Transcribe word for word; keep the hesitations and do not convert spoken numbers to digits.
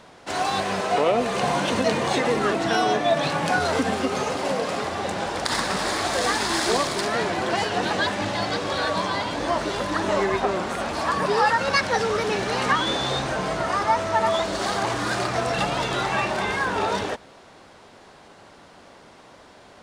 What? Shit in the towel. Here he goes.